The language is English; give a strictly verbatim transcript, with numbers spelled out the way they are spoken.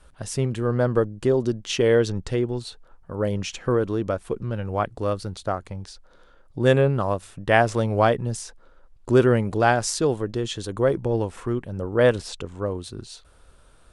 I seem to remember gilded chairs and tables, arranged hurriedly by footmen in white gloves and stockings, linen of dazzling whiteness, glittering glass silver dishes, a great bowl of fruit, and the reddest of roses.